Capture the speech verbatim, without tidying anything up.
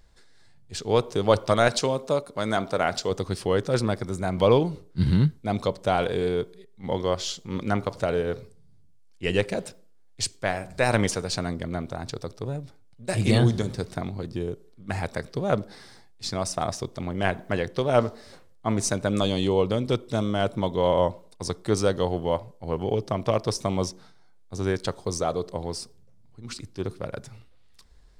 És ott vagy tanácsoltak, vagy nem tanácsoltak, hogy folytasd, mert ez nem való. Uh-huh. Nem kaptál ö, magas, nem kaptál ö, jegyeket, és per, természetesen engem nem tanácsoltak tovább. De igen. Én úgy döntöttem, hogy mehetek tovább, és én azt választottam, hogy mehet, megyek tovább, amit szerintem nagyon jól döntöttem, mert maga az a közeg, ahova, ahol voltam, tartoztam, az, az azért csak hozzáadott ahhoz, hogy most itt ülök veled.